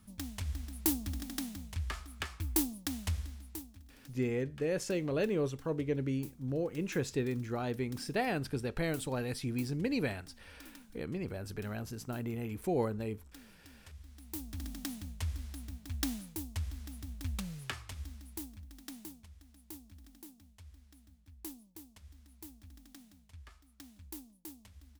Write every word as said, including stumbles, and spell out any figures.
Yeah, they're saying millennials are probably going to be more interested in driving sedans because their parents all had S U Vs and minivans. Yeah, minivans have been around since nineteen eighty-four, and they've...